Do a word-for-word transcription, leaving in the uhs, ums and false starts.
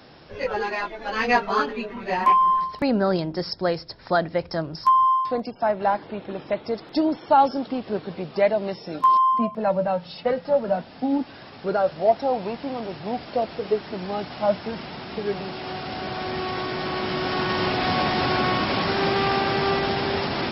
Three million displaced flood victims. twenty-five lakh people affected. two thousand people could be dead or missing. People are without shelter, without food, without water, waiting on the rooftops of their submerged houses to release.